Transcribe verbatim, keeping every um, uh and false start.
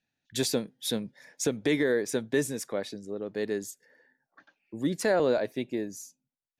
just some some some bigger some business questions a little bit is retail. I think is